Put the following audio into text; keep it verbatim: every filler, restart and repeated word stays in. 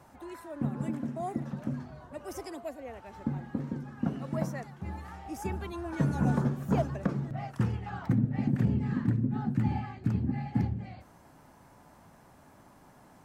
Tú dices no, no importa. No puede ser que no pueda salir a la calle, hermano. No puede ser. Y siempre ninguneándonos. Siempre. Vecino, vecina, no sean indiferentes.